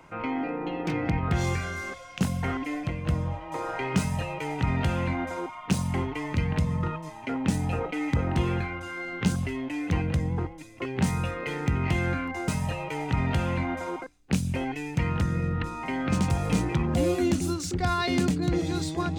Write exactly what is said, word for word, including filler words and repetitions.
Beneath the sky, you can just watch